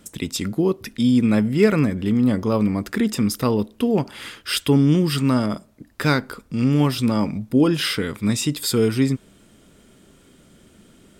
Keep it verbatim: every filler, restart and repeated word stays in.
третий год, и, наверное, для меня главным открытием стало то, что нужно как можно больше вносить в свою жизнь